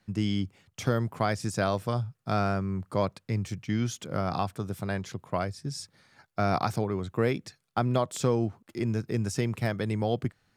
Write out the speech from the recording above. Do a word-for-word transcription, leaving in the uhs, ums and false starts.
the term crisis alpha um, got introduced uh, after the financial crisis. Uh, I thought it was great. I'm not so in the in the same camp anymore because